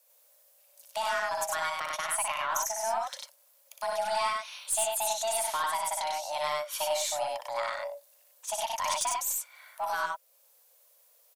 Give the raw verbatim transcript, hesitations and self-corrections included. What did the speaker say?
Wir haben uns mal ein paar Klassiker rausgesucht und Julia sieht sich diese Vorsätze durch ihre Feng Shui-Brille an. Sie gibt euch Tipps, worauf